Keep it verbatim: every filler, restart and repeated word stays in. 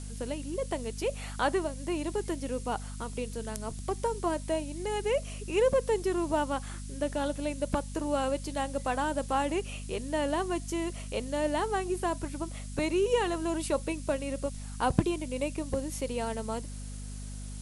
சொல்ல, இல்லை தங்கச்சி அது வந்து இருபத்தஞ்சு ரூபா அப்படின்னு சொன்னாங்க. அப்போ தான் பார்த்தேன், என்னது இருபத்தஞ்சு ரூபாவா? இந்த காலத்தில் இந்த பத்து ரூபா வச்சு நாங்கள் படாத பாடு என்னெல்லாம் வச்சு என்னெல்லாம் வாங்கி சாப்பிட்ருப்போம், பெரிய அளவில் ஒரு ஷாப்பிங் பண்ணியிருப்போம் அப்படின்னு நினைக்கும் போது சரியான மாதிரி